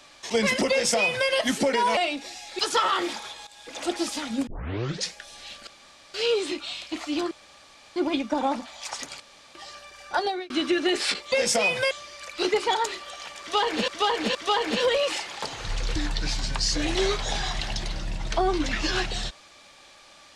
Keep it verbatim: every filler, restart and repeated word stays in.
Linz, put this on. You put it on. Hey, put this on. Put this on, you. Please, it's the only way you've got all the... I'm not ready to do this. Put this on. Put this on. Bud, Bud, Bud, please. This is insane. Oh, my God.